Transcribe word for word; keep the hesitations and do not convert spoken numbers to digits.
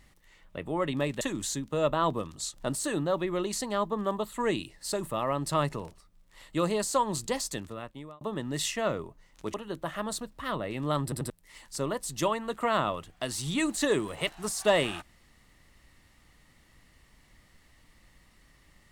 They've already made two superb albums, and soon they'll be releasing album number three, so far untitled. You'll hear songs destined for that new album in this show, which put it at the Hammersmith Palais in London. So let's join the crowd as U two hit the stage.